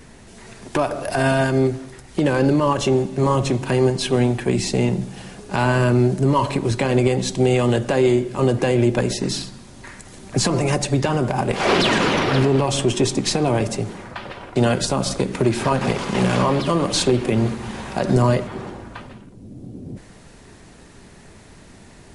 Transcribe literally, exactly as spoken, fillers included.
But um, you know, and the margin, the margin payments were increasing. Um, the market was going against me on a day, on a daily basis, and something had to be done about it. And the loss was just accelerating. You know, it starts to get pretty frightening. You know, I'm, I'm not sleeping at night.